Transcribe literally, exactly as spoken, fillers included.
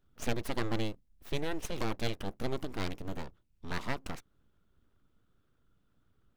ശ്രമിച്ച company financial ഡാറ്റയിൽ കൃത്രിമത്വം കാണിക്കുന്നത് മഹാകഷ്ടം.